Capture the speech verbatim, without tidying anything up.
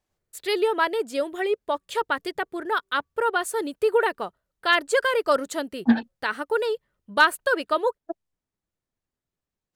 ଅଷ୍ଟ୍ରେଲୀୟମାନେ ଯେଉଁଭଳି ପକ୍ଷପାତିତାପୂର୍ଣ୍ଣ ଆପ୍ରବାସ ନୀତିଗୁଡ଼ାକ କାର୍ଯ୍ୟକାରୀ କରୁଛନ୍ତି, ତାହାକୁ ନେଇ ବାସ୍ତବିକ ମୁଁ